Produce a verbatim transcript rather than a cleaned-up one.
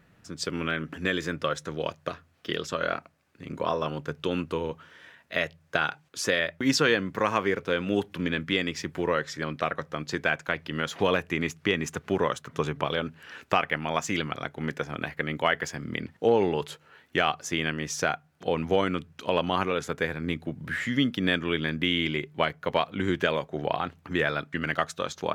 Nyt semmoinen neljätoista vuotta kilsoja niin kuin alla, mutta tuntuu, että se isojen rahavirtojen muuttuminen pieniksi puroiksi on tarkoittanut sitä, että kaikki myös huolehtii niistä pienistä puroista tosi paljon tarkemmalla silmällä kuin mitä se on ehkä niin kuin aikaisemmin ollut. Ja siinä, missä on voinut olla mahdollista tehdä niin kuin hyvinkin edullinen diili vaikkapa lyhyt elokuvaan vielä kymmenen kaksitoista